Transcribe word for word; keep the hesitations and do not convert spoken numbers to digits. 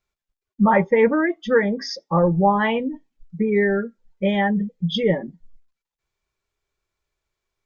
My favorite drinks are wine, beer, and gin.